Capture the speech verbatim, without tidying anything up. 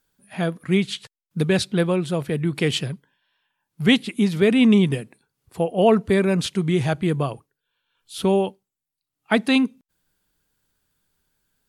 have reached the best levels of education, which is very needed for all parents to be happy about. So I think